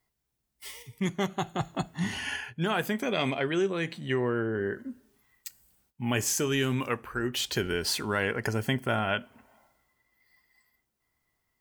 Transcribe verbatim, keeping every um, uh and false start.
No, I think that um, I really like your mycelium approach to this, right? Because I think that